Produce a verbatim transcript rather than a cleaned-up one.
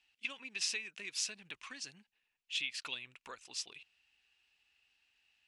You don't mean to say that they have sent him to prison? She exclaimed breathlessly.